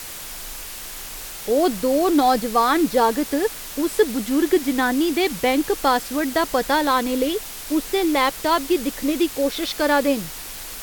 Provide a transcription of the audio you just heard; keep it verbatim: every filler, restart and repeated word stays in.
ओह् दो नौजवान जागत उस बजुर्ग जनानी दे बैंक पासवर्ड दा पता लाने लेई उसदे लैपटाप गी दिक्खने दी कोशश करा दे न।